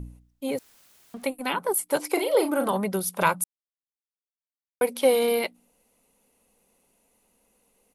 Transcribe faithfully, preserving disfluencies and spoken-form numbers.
Isso. Não tem nada assim, tanto que eu nem lembro o nome dos pratos. Porque